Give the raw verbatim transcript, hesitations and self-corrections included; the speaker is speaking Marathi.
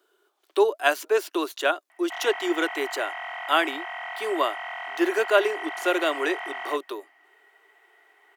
तो ॲस्बेस्टोसच्या उच्च तीव्रतेच्या आणि किंवा दीर्घकालीन उत्सर्गामुळे उद्भवतो.